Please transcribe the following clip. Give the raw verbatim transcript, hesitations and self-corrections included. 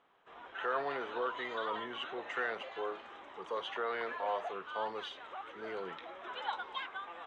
Carwin is working on a musical transport with Australian author Thomas Keneally.